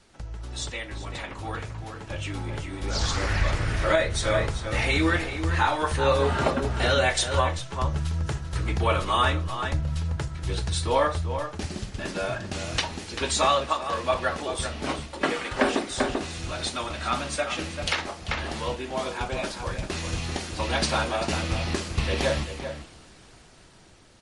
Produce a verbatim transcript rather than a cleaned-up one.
The standard one ten chord that you that you have started. All right, so, right, so Hayward, Hayward Powerflow L X pump, pump can be bought online. online. You can visit the store, store, and, uh, and uh, it's a good solid pump for above ground pools. If you have any questions, let us know in the comment section, and we'll be more than happy to answer for you. Until next time, uh, take care. Take care.